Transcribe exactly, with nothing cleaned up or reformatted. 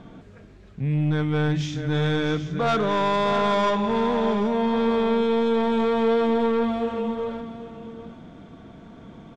نوشته برامون